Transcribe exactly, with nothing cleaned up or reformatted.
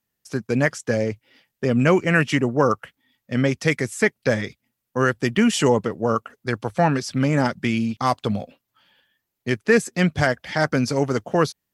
that the next day they have no energy to work and may take a sick day, or if they do show up at work, their performance may not be optimal. If this impact happens over the course